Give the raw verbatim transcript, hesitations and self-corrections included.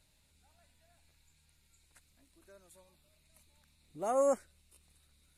ल